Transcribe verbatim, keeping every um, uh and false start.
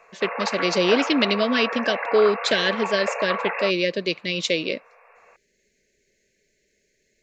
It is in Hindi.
फीट में चले जाइए, लेकिन मिनिमम आई थिंक आपको चार हजार स्क्वायर फीट का एरिया तो देखना ही चाहिए।